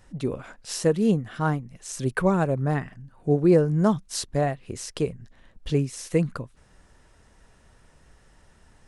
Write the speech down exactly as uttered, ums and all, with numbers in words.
Your Serene Highness require a man who will not spare his skin. Please think of